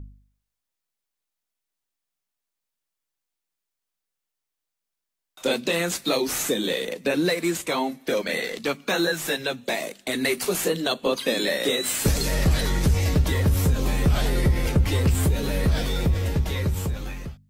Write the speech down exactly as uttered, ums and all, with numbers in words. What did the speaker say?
The dance flow silly, the ladies gon' feel me. The fellas in the back, and they twisting up a filly. Get silly, get silly, get silly, get silly.